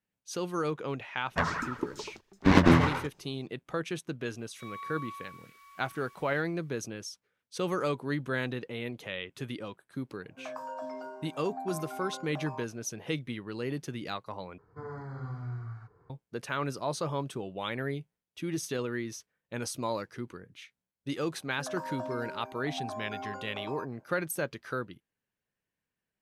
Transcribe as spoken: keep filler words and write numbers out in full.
Silver Oak owned half of the toothbrush. In twenty fifteen, it purchased the business from the Kirby family. After acquiring the business, Silver Oak rebranded A and K to the Oak Cooperage. The Oak was the first major business in Higbee related to the alcohol industry. The town is also home to a winery, two distilleries, and a smaller cooperage. The Oak's master cooper and operations manager, Danny Orton, credits that to Kirby.